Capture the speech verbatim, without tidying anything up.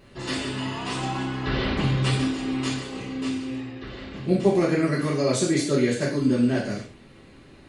Un poble que no recorda la seva història està condemnat a